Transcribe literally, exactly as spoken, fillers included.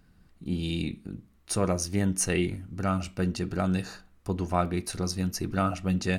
i coraz więcej branż będzie branych pod uwagę i coraz więcej branż będzie